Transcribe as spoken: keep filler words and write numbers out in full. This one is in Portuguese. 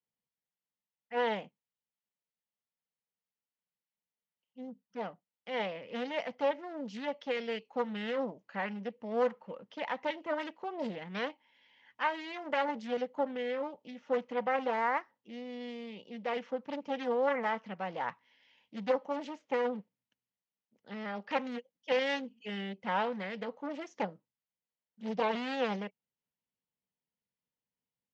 É. Então, é, ele teve um dia que ele comeu carne de porco, que até então ele comia, né. Aí um belo dia ele comeu e foi trabalhar, e e daí foi para o interior lá trabalhar, e deu congestão. Eh, o caminho quente e tal, né, deu congestão. E daí ele